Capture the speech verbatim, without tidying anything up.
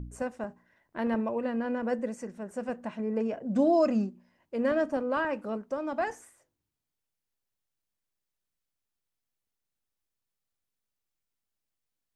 الفلسفة، انا لما اقول ان انا بدرس الفلسفة التحليلية دوري ان انا اطلعك غلطانة بس؟